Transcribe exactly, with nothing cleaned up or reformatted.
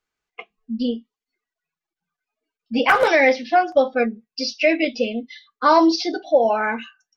The, the almoner is responsible for distributing alms to the poor.